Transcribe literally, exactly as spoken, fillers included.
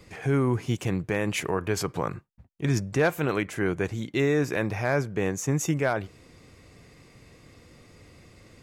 who he can bench or discipline. It is definitely true that he is and has been since he got here.